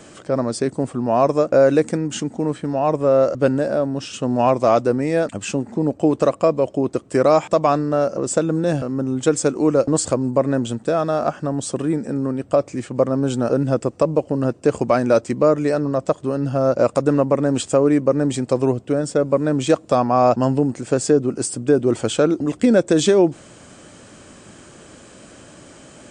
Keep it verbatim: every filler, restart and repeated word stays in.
كرم سيكون في المعارضة، لكن باش نكونوا في معارضة بناءة مش معارضة عدمية، باش نكونوا قوة رقابة وقوة اقتراح. طبعا سلمناه من الجلسة الأولى نسخة من البرنامج متاعنا، احنا مصرين انه النقاط اللي في برنامجنا انها تطبق وانها تاخذ بعين الاعتبار، لانه نعتقد انها قدمنا برنامج ثوري، برنامج ينتظروه التوانسة، برنامج يقطع مع منظومة الفساد والاستبداد والفشل. لقينا تجاوب